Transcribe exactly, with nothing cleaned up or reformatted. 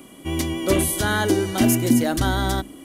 dos almas que se aman.